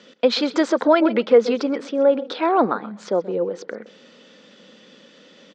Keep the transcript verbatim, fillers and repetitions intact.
And she's disappointed because you didn't see Lady Caroline, Sylvia whispered.